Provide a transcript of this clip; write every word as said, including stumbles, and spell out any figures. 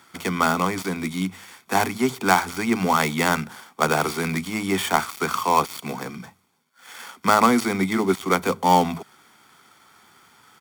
که معنای زندگی در یک لحظه معین و در زندگی یه شخص خاص مهمه. معنای زندگی رو به صورت عام